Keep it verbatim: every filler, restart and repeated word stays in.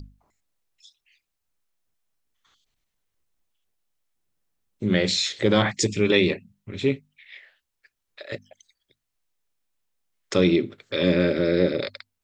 ماشي كده، واحد صفر ليا. ماشي. طيب آه